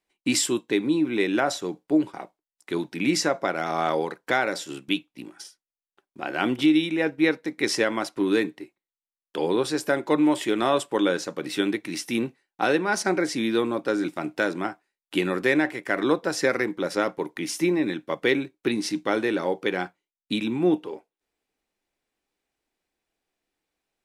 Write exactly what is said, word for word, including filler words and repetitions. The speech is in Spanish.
y su temible lazo Punjab, que utiliza para ahorcar a sus víctimas. Madame Giry le advierte que sea más prudente. Todos están conmocionados por la desaparición de Christine. Además han recibido notas del fantasma, quien ordena que Carlota sea reemplazada por Christine en el papel principal de la ópera Il Muto.